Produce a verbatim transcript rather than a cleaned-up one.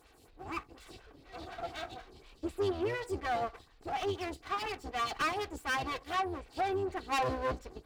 You see, years ago, or eight years prior to that, I had decided I was heading to Hollywood to become